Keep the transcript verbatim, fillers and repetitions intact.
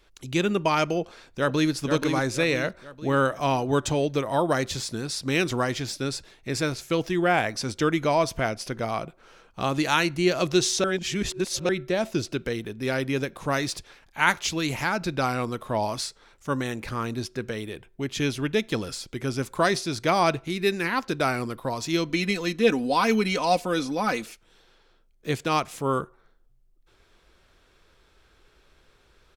You get in the Bible, there I believe it's the there book of Isaiah, where uh, we're told that our righteousness, man's righteousness, is as filthy rags, as dirty gauze pads to God. Uh, the idea of the this very death is debated. The idea that Christ actually had to die on the cross for mankind is debated, which is ridiculous, because if Christ is God, he didn't have to die on the cross. He obediently did. Why would he offer his life if not for